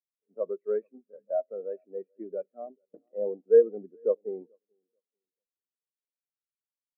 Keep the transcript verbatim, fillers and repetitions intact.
Hub Restoration at bath renovation h q dot com. And today we're going to be discussing